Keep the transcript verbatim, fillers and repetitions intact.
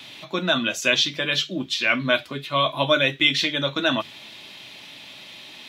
akkor nem leszel sikeres úgysem, mert hogyha ha van egy pékséged, akkor nem a